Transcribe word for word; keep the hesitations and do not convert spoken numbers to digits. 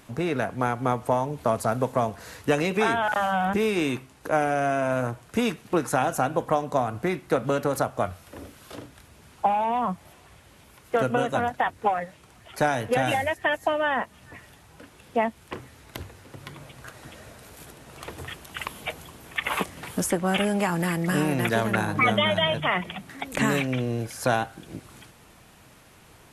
พี่แหละมามาฟ้องต่อศาลปกครองอย่างนี้พี่พี่พี่ปรึกษาศาลปกครองก่อนพี่จดเบอร์โทรศัพท์ก่อนอ๋อจดเบอร์โทรศัพท์ก่อนใช่เดี๋ยวเดี๋ยวนะคะเพราะว่ารู้สึกว่าเรื่องยาวนานมากนะยาวนานได้ได้ค่ะหนึ่งสะ